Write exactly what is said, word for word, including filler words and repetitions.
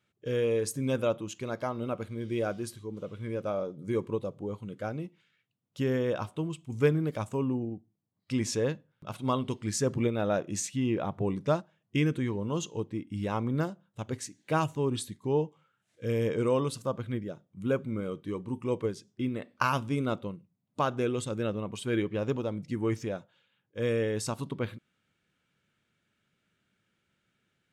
ε, στην έδρα τους και να κάνουν ένα παιχνίδι αντίστοιχο με τα παιχνίδια τα δύο πρώτα που έχουν κάνει. Και αυτό όμως που δεν είναι καθόλου κλισέ, αυτό μάλλον το κλισέ που λένε αλλά ισχύει απόλυτα, είναι το γεγονός ότι η άμυνα θα παίξει καθοριστικό ε, ρόλο σε αυτά τα παιχνίδια. Βλέπουμε ότι ο Μπρουκ Λόπεζ είναι αδύνατον, παντελώς αδύνατον να προσφέρει οποιαδήποτε αμυντική βοήθεια ε, σε αυτό το παιχνίδι.